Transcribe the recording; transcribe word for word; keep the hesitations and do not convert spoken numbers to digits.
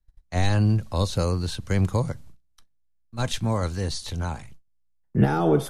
and also the Supreme Court. Much more of this tonight. Now it's